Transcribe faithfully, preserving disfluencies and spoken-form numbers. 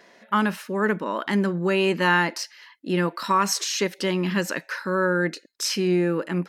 unaffordable. And the way that, you know, cost shifting has occurred to